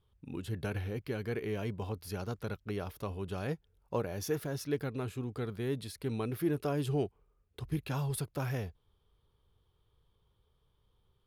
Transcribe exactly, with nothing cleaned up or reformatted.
مجھے ڈر ہے کہ اگر اے آئی بہت زیادہ ترقی یافتہ ہو جائے اور ایسے فیصلے کرنا شروع کر دے جس کے منفی نتائج ہوں تو پھر کیا ہو سکتا ہے۔